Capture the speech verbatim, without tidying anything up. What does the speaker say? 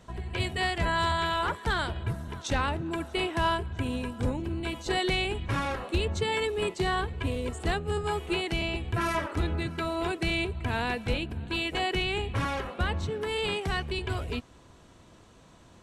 इधर आ, चार मोटे हाथी घूमने चले, कीचड़ में जाके सब वो गिरे, खुद को देखा देख के डरे, पांचवे हाथी को